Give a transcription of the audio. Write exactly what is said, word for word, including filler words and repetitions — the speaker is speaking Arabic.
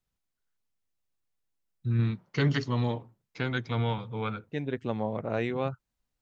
مم. كندريك لامار كندريك لامار هو ده. كندريك لامار، ايوه.